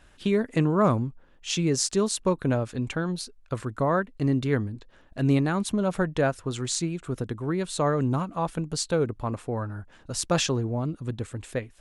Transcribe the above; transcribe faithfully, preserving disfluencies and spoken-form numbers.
Here in Rome, she is still spoken of in terms of regard and endearment, and the announcement of her death was received with a degree of sorrow not often bestowed upon a foreigner, especially one of a different faith.